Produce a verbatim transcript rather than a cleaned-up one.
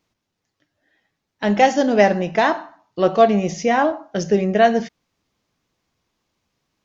En cas de no haver-n'hi cap, l'acord inicial esdevindrà definitiu.